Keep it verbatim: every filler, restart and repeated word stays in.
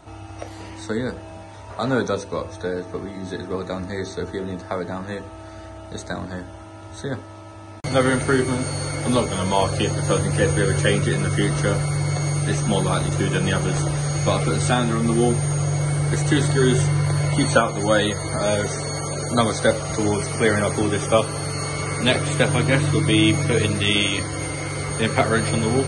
So yeah, I know it does go upstairs, but we use it as well down here, so if we ever need to have it down here, it's down here. So yeah. Another improvement, I'm not going to mark it because in case we ever change it in the future, it's more likely to than the others. But I put a sander on the wall. There's two screws, keeps out of the way. Uh, another step towards clearing up all this stuff. Next step, I guess, will be putting the, the impact wrench on the wall.